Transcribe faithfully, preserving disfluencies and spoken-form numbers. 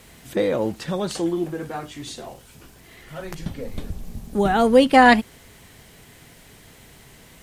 Fail, tell us a little bit about yourself. How did you get here? Well, we got